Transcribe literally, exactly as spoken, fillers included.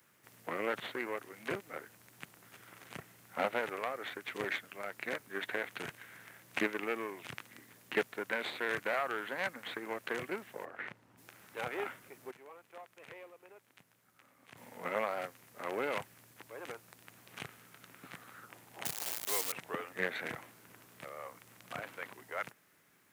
Well, let's see what we can do about it. I've had a lot of situations like that. You just have to give it a little, get the necessary doubters in and see what they'll do for us. Now, here, would you want to talk to Hale a minute? Well, I, I will. Wait a minute. Hello, Mister President. Yes, Hale. Uh, I think we got